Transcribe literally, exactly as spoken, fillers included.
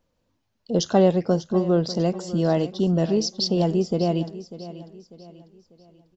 Euskal Herriko futbol selekzioarekin, berriz, sei aldiz ere aritu.